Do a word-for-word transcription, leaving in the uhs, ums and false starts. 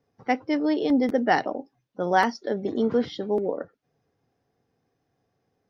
effectively ended the battle, the last of the English Civil War.